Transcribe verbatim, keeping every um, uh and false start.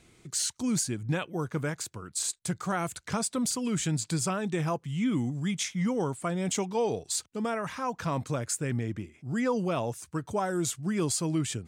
Exclusive network of experts to craft custom solutions designed to help you reach your financial goals, no matter how complex they may be. Real wealth requires real solutions.